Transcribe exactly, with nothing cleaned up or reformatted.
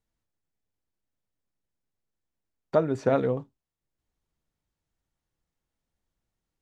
Tal vez sea algo.